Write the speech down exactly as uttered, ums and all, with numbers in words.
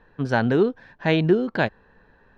giả nữ hay nữ cải